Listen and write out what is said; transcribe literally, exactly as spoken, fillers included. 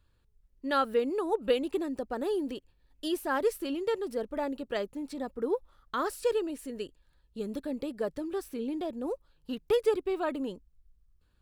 నా వెన్ను బెణికినంత పనయింది. ఈసారి సిలిండర్ను జరపడానికి ప్రయత్నించినప్పుడు ఆశ్చర్యమేసింది, ఎందుకంటే గతంలో సిలిండర్ను ఇట్టే జరిపేవాడిని.